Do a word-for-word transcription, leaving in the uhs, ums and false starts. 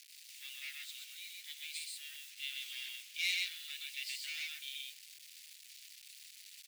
Commisso deve manifestarmi